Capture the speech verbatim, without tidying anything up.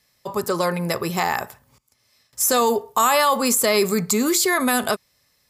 with the learning that we have. So I always say reduce your amount of